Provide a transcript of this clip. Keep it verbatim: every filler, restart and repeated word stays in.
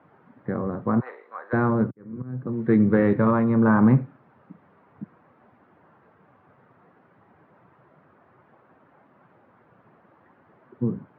kiểu là quan hệ ngoại giao rồi kiếm công trình về cho anh em làm ấy. Ui.